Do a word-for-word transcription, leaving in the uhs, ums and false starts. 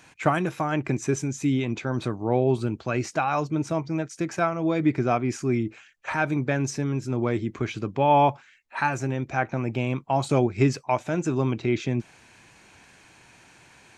trying to find consistency in terms of roles and play styles been something that sticks out in a way, because obviously having Ben Simmons in the way he pushes the ball has an impact on the game. Also, his offensive limitations